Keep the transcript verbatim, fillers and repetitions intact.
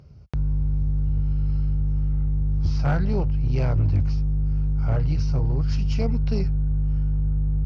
салют, Яндекс, Алиса лучше чем ты?